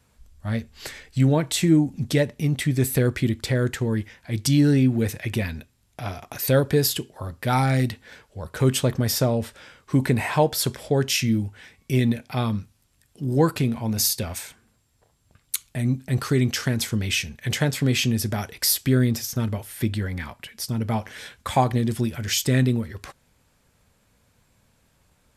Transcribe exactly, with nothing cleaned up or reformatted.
right? You want to get into the therapeutic territory, ideally with, again, uh, a therapist or a guide or a coach like myself who can help support you in um, working on this stuff and, and creating transformation. And transformation is about experience. It's not about figuring out. It's not about cognitively understanding what you're